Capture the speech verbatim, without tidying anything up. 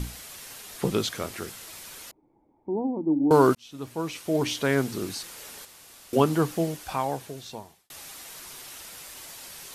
for this country. Below are the words to the first four stanzas. Wonderful, powerful song.